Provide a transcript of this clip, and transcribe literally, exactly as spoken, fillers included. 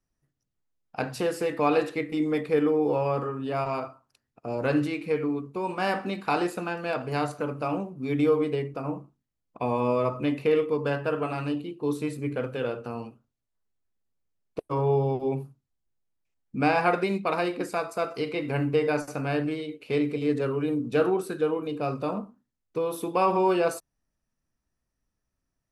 अच्छे से कॉलेज की टीम में खेलूं और या अ, रणजी खेलूं, तो मैं अपनी खाली समय में अभ्यास करता हूँ, वीडियो भी देखता हूँ और अपने खेल को बेहतर बनाने की कोशिश भी करते रहता हूँ। तो मैं हर दिन पढ़ाई के साथ साथ एक एक घंटे का समय भी खेल के लिए जरूरी जरूर से जरूर निकालता हूँ। तो सुबह हो या